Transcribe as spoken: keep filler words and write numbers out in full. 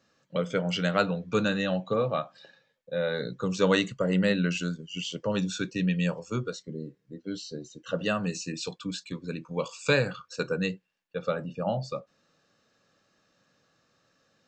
On va le faire en général, donc bonne année encore. Euh, comme je vous ai envoyé par email, je n'ai pas envie de vous souhaiter mes meilleurs vœux, parce que les, les vœux, c'est très bien, mais c'est surtout ce que vous allez pouvoir faire cette année qui va faire la différence.